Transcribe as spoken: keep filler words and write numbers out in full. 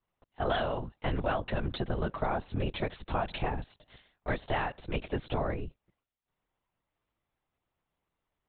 Hello, and welcome to the Lacrosse Matrix podcast, where stats make the story.